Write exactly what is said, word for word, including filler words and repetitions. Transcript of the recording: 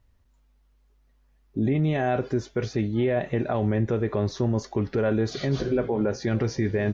Línea Artes perseguía el aumento de consumos culturales entre la población residente